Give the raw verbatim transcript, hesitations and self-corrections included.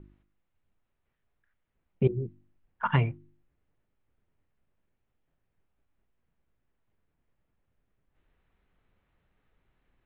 えーはい。